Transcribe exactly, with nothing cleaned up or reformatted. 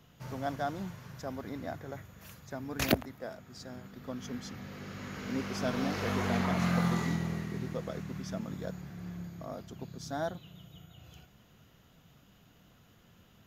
Hitungan kami jamur ini adalah jamur yang tidak bisa dikonsumsi. Ini besarnya jadi tampak seperti ini. Jadi Bapak Ibu bisa melihat uh, cukup besar.